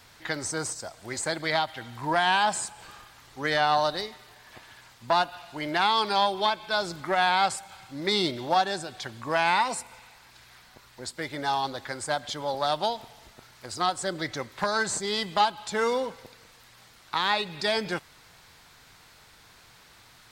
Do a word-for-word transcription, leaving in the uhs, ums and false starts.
consists of. We said we have to grasp reality, but we now know what does grasp mean. What is it to grasp? We're speaking now on the conceptual level. It's not simply to perceive, but to identify.